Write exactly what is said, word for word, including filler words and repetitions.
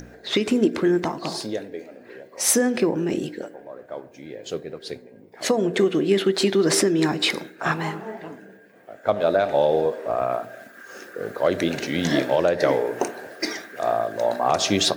誰聽你僕人的禱告？施恩俾我哋每一個。施恩給我們每一個。奉我哋救主耶穌基督聖名。奉救主耶穌基督的聖名而求，阿們。今日咧，我誒、呃、改變主意，我咧就誒、呃、羅馬書十